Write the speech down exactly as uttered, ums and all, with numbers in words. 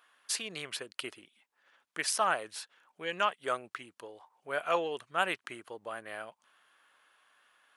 "Seen him," said Kitty. "Besides, we're not young people. We're old, married people by now."